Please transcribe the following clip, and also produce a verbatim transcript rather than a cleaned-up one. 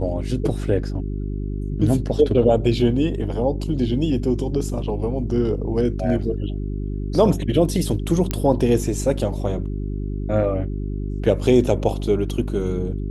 Bon, juste pour flex, hein. N'importe J'avais quoi. un déjeuner et vraiment tout le déjeuner il était autour de ça. Genre vraiment de ouais, tous mes Ouais, voyages. Non, ça. parce que les gens, tu sais, ils sont toujours trop intéressés. C'est ça qui est incroyable. Ouais, ouais. Puis après, t'apportes le truc. euh,